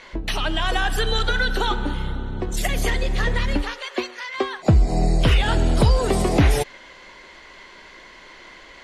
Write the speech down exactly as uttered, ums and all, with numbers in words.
必ず戻ると拙者に語りかけてから。